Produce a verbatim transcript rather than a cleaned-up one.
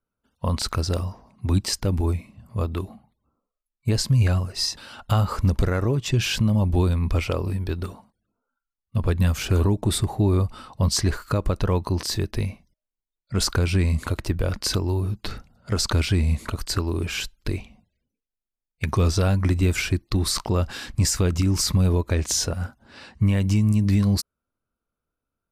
Он сказал: быть с тобой в аду. Я смеялась: ах, напророчишь нам обоим, пожалуй, беду. Но, поднявши руку сухую, он слегка потрогал цветы. Расскажи, как тебя целуют, расскажи, как целуешь ты. И глаза, глядевшие тускло, не сводил с моего кольца, ни один не двинулся